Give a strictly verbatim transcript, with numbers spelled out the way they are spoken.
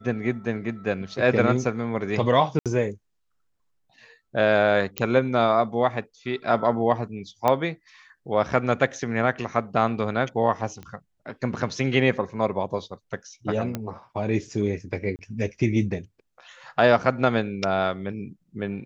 جدا جدا جدا، مش قادر انسى كان الميموري دي. طب روحت ازاي؟ آه كلمنا ابو واحد في اب ابو واحد من صحابي، واخدنا تاكسي من هناك لحد عنده هناك، وهو حاسب خ... كان ب خمسين جنيه في ألفين وأربعتاشر تاكسي يا اخدنا. نهار اسود، ده كان- ده كتير جدا. ايوه، اخدنا من آه، من من